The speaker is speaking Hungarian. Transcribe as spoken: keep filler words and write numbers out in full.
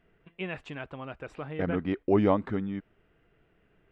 Én ezt csináltam a Tesla helyében. Emögé olyan könnyű